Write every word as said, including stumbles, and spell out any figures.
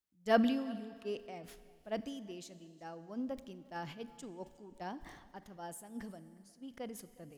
W U K F ಪ್ರತಿ ದೇಶದಿಂದ ಒಂದಕ್ಕಿಂತ ಹೆಚ್ಚು ಒಕ್ಕೂಟ ಅಥವಾ ಸಂಘವನ್ನು ಸ್ವೀಕರಿಸುತ್ತದೆ.